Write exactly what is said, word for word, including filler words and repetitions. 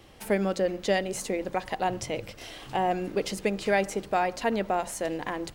Afro-modern journeys through the Black Atlantic, um, which has been curated by Tanya Barson and